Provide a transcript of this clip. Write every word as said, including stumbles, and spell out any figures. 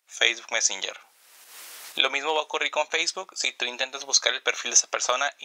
Facebook Messenger. Lo mismo va a ocurrir con Facebook si tú intentas buscar el perfil de esa persona